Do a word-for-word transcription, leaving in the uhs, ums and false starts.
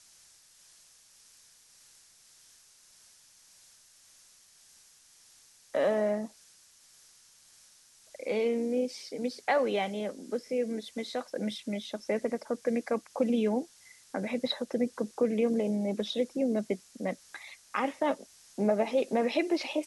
آه آه، مش مش قوي يعني. بصي، مش مش شخص مش من الشخصيات اللي تحط ميك اب كل يوم. ما بحبش احط ميك اب كل يوم لان بشرتي ما, بت... ما عارفه. ما بحب ما بحبش احس